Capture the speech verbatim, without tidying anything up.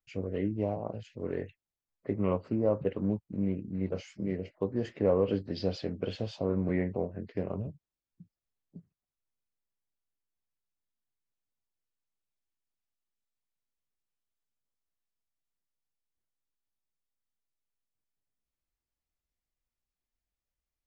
sobre I A, sobre tecnología, pero mu- ni, ni los, ni los propios creadores de esas empresas saben muy bien cómo funciona, ¿no?